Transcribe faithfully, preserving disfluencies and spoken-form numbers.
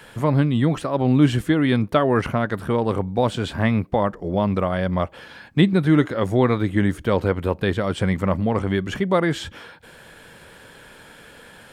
Van hun jongste album Luciferian Towers ga ik het geweldige Bosses Hang Part één draaien. Maar niet natuurlijk voordat ik jullie verteld heb dat deze uitzending vanaf morgen weer beschikbaar is.